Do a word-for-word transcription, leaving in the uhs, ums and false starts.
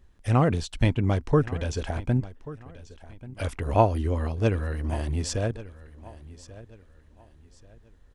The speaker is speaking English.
An artist painted my portrait as it happened. After all, you are a literary man, he said.